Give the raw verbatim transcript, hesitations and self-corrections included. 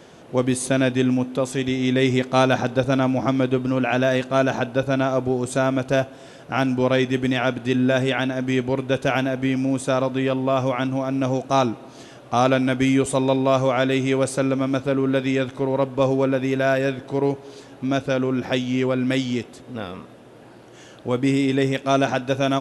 وبالسند المتصل إليه قال حدثنا محمد بن العلاء قال حدثنا أبو أسامة عن بريد بن عبد الله عن أبي بردة عن أبي موسى رضي الله عنه أنه قال قال النبي صلى الله عليه وسلم مثل الذي يذكر ربه والذي لا يذكر مثل الحي والميت. نعم. وبه إليه قال حدثنا